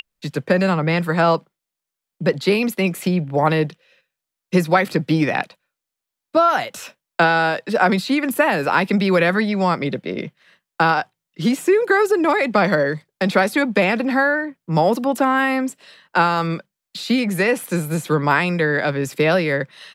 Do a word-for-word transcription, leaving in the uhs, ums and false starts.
She's dependent on a man for help. But James thinks he wanted his wife to be that. But, uh, I mean, she even says, I can be whatever you want me to be. Uh, he soon grows annoyed by her and tries to abandon her multiple times. Um, she exists as this reminder of his failure.